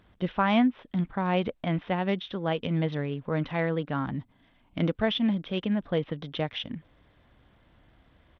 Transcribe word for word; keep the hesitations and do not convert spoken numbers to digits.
Defiance and pride and savage delight in misery were entirely gone, and depression had taken the place of dejection.